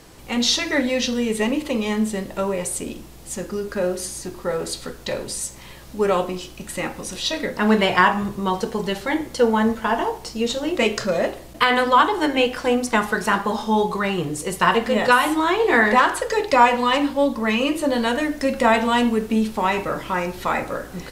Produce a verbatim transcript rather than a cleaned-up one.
And sugar usually is anything ends in O S E. So glucose, sucrose, fructose would all be examples of sugar. And would they add multiple different to one product, usually? They could. And a lot of them make claims now, for example, whole grains. Is that a good yes. guideline? Or that's a good guideline, whole grains. And another good guideline would be fiber, high in fiber. Okay.